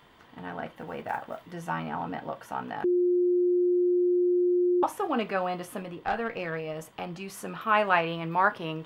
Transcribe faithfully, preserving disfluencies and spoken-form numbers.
And I like the way that look, design element looks on this. I also want to go into some of the other areas and do some highlighting and marking